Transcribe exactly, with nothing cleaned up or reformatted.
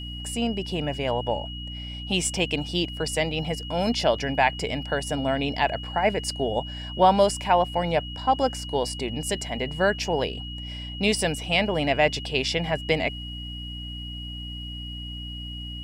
vaccine became available. He's taken heat for sending his own children back to in-person learning at a private school, while most California public school students attended virtually. Newsom's handling of education has been a